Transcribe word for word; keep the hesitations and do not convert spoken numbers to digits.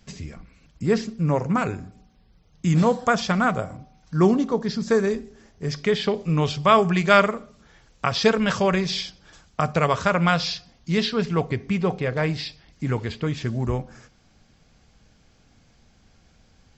Y es normal, y no pasa nada. Lo único que sucede es que eso nos va a obligar a ser mejores, a trabajar más, y eso es lo que pido que hagáis y lo que estoy seguro